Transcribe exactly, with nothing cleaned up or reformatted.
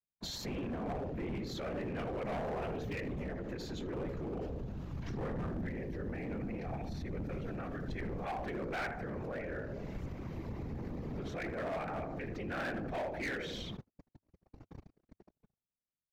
seen all of these, so I didn't know what all I was getting here, but this is really cool. Troy Murphy and Jermaine O'Neal. See what those are numbered to. I'll have to go back through them later. Looks like they're all out. fifty-nine to Paul Pierce.